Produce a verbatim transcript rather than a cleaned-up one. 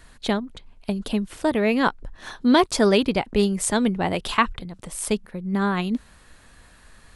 jumped, and came fluttering up, much elated at being summoned by the captain of the Sacred Nine.